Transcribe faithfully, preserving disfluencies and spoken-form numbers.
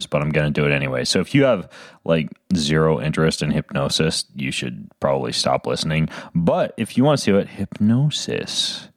but I'm going to do it anyway. So if you have like zero interest in hypnosis, you should probably stop listening. But if you want to see what hypnosis